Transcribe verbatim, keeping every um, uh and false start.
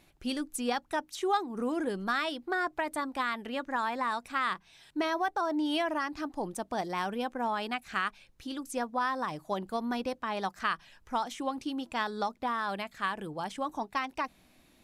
พี่ลูกเจี๊ยบกับช่วงรู้หรือไม่มาประจำการเรียบร้อยแล้วค่ะแม้ว่าตอนนี้ร้านทำผมจะเปิดแล้วเรียบร้อยนะคะพี่ลูกเจี๊ยบว่าหลายคนก็ไม่ได้ไปหรอกค่ะเพราะช่วงที่มีการล็อกดาวน์นะคะหรือว่าช่วงของการกัก